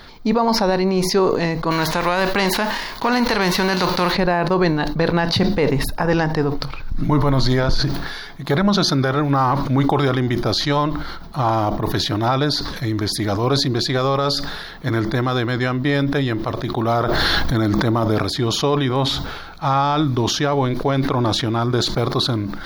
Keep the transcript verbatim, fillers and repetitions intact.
Y vamos a dar inicio eh, con nuestra rueda de prensa con la intervención del doctor Gerardo Bernache Pérez. Adelante, doctor. Muy buenos días. Queremos extender una muy cordial invitación a profesionales e investigadores e investigadoras en el tema de medio ambiente y en particular en el tema de residuos sólidos al doceavo Encuentro Nacional de Expertos en